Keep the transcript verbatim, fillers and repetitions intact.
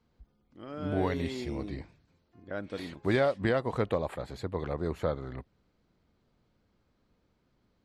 Ay, buenísimo, tío. Gran Torino. Voy a, voy a coger todas las frases, ¿eh? Porque las voy a usar.